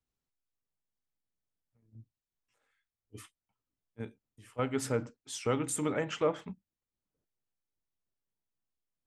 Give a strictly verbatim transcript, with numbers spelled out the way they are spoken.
Äh, Die Frage ist halt, strugglest du mit Einschlafen?